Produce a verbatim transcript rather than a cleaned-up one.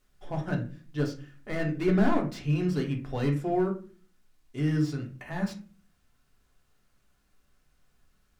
on just, and the amount of teams that he played for is an ass.